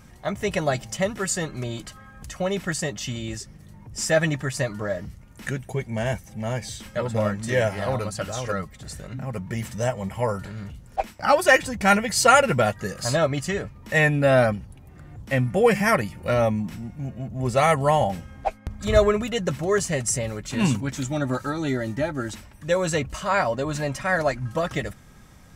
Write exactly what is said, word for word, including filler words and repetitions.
I'm thinking like ten percent meat, twenty percent cheese, seventy percent bread. Good quick math. Nice. That was hard too. Yeah, yeah, I would almost have had a stroke just then. I would have beefed that one hard. Mm-hmm. I was actually kind of excited about this. I know, me too. And um, and boy howdy, um, was I wrong. You know, when we did the boar's head sandwiches, mm. which was one of our earlier endeavors, there was a pile, there was an entire like bucket of